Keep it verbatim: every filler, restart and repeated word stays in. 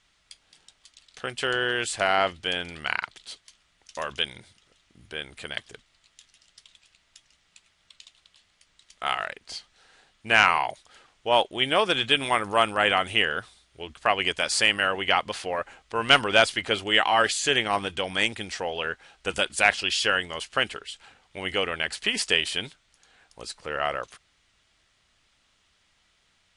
Printers have been mapped or been been connected. All right. Now, well, we know that it didn't want to run right on here. We'll probably get that same error we got before. But remember, that's because we are sitting on the domain controller that, that's actually sharing those printers. When we go to an X P station, let's clear out our